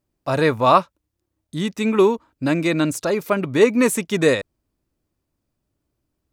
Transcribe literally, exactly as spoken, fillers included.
ಅರೇ ವಾಹ್! ಈ ತಿಂಗ್ಳು ನಂಗೆ ನನ್ ಸ್ಟೈಫಂಡ್ ಬೇಗ್ನೇ ಸಿಕ್ಕಿದೆ!